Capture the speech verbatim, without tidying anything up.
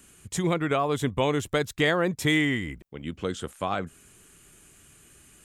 two hundred dollars in bonus bets guaranteed when you place a five